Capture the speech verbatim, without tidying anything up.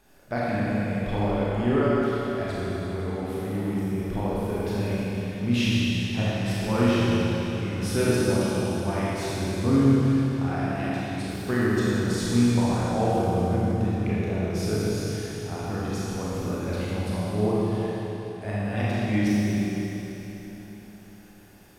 Back in the Apollo era, as we're all familiar with the Apollo thirteen mission, had an explosion in the service module on the way to the moon, uh, and had to use a free return swing by of the moon. Didn't get down to the surface. Uh, very disappointing for those astronauts on board. And they had to use the